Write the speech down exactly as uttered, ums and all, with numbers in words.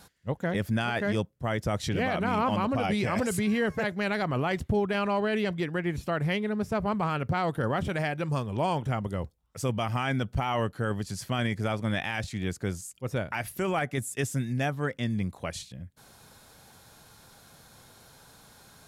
Okay. If not, okay. you'll probably talk shit yeah, about no, me I'm, on I'm the gonna podcast. Be, I'm going to be here. In fact, man, I got my lights pulled down already. I'm getting ready to start hanging them and stuff. I'm behind the power curve. I should have had them hung a long time ago. So behind the power curve, which is funny because I was going to ask you this because what's that? I feel like it's it's a never ending question.